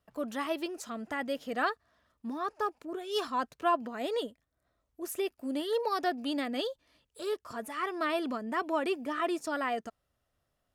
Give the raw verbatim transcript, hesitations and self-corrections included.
को ड्राइभिङ क्षमता देखेर म त पुरै हतप्रभ भएँ नि। उसले कुनै मद्दतबिना नै एक हजार माइलभन्दा बढी गाडी चलायो त!